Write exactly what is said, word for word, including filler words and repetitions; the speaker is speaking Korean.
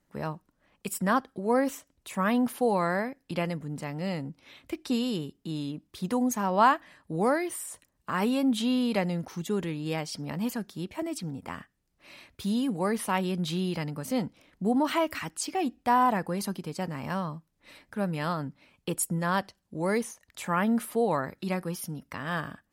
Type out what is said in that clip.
고요. It's not worth trying for 이라는 문장은 특히 이 비동사와 worth, ing라는 구조를 이해하시면 해석이 편해집니다. be worth ing라는 것은 뭐뭐 할 가치가 있다라고 해석이 되잖아요. 그러면 it's not worth trying for 이라고 했으니까